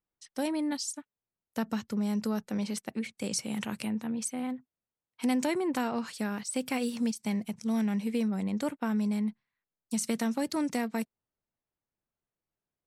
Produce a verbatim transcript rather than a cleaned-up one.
toiminnassa tapahtumien tuottamisesta yhteisöjen rakentamiseen. Hänen toimintaa ohjaa sekä ihmisten että luonnon hyvinvoinnin turvaaminen, ja Svetan voi tuntea vaikka